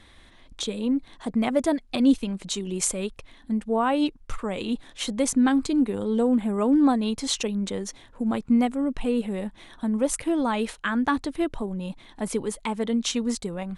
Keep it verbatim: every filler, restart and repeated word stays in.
Jane had never done anything for Julie's sake, and why, pray, should this mountain girl loan her own money to strangers who might never repay her, and risk her life and that of her pony, as it was evident she was doing?